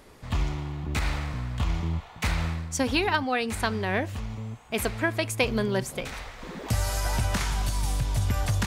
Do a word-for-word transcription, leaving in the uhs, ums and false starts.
So here I'm wearing some Nerf. It's a perfect statement lipstick.